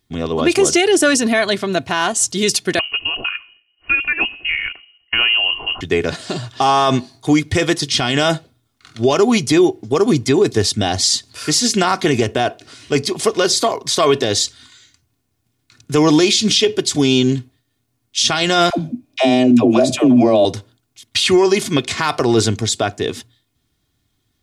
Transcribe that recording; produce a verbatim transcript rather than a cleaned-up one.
We otherwise well, because would. Data is always inherently from the past, used to protect data. um, can we pivot to China? What do we do? What do we do with this mess? This is not going to get better. Like, for, let's start start with this. The relationship between China and the Western world, purely from a capitalism perspective,